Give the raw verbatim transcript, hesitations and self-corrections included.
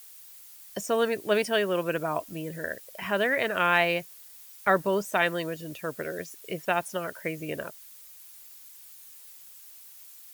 So let me let me tell you a little bit about me and her. Heather and I are both sign language interpreters, if that's not crazy enough.